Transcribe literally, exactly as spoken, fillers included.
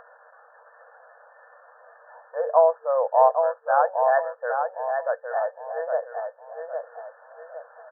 They also offer value-added services such as internet access,